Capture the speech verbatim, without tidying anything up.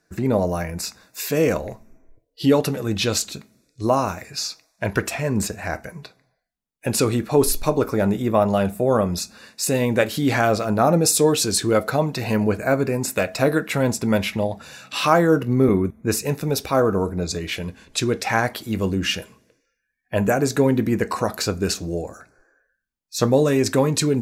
venal alliance fail, he ultimately just lies and pretends it happened. And so he posts publicly on the EVE Online forums saying that he has anonymous sources who have come to him with evidence that Taggart Transdimensional hired Mu, this infamous pirate organization, to attack Evolution. And that is going to be the crux of this war. Sarmole is going to